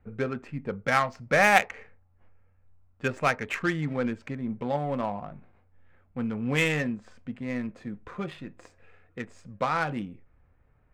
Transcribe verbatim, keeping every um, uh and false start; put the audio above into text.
ability to bounce back, just like a tree when it's getting blown on. When the winds begin to push its its body